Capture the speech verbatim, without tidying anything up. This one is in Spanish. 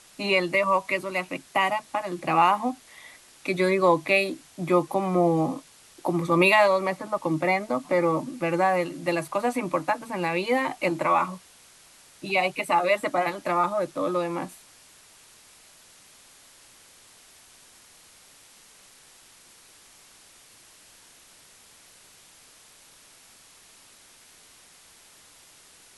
y él dejó que eso le afectara para el trabajo, que yo digo, ok, yo como, como su amiga de dos meses lo comprendo, pero, ¿verdad? De, de las cosas importantes en la vida, el trabajo. Y hay que saber separar el trabajo de todo lo demás.